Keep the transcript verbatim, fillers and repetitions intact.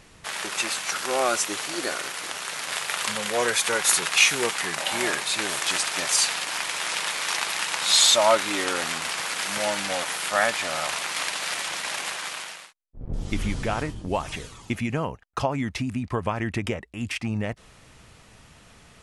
it just draws the heat out of you. And the water starts to chew up your gear too. It just gets soggier and more and more fragile. If you've got it, watch it. If you don't, call your T V provider to get H D Net.